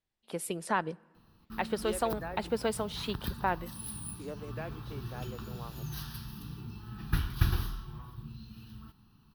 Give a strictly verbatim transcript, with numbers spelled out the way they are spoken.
Que assim, sabe? As pessoas, são, verdade, as pessoas são chiques, sabe? E a verdade é que a Itália não arruma.